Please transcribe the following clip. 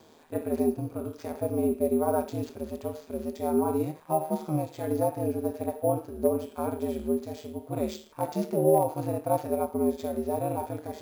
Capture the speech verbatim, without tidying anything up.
De prezent, în producția fermei în perioada cincisprezece optsprezece ianuarie au fost comercializate în județele Olt, Dolj, Argeș, Vâlcea și București. Aceste ouă au fost retrase de la comercializare, la fel ca și